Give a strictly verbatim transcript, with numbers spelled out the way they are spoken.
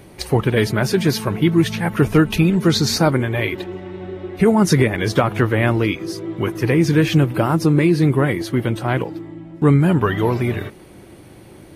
For today's message is from Hebrews chapter thirteen, verses seven and eight. Here once again is Doctor Van Lees with today's edition of God's Amazing Grace we've entitled, Remember Your Leader.